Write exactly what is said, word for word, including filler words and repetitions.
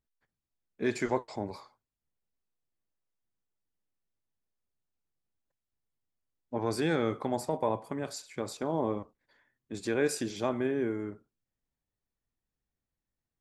et tu vas prendre. Bon, vas-y, euh, commençons par la première situation. Euh, je dirais si jamais, euh,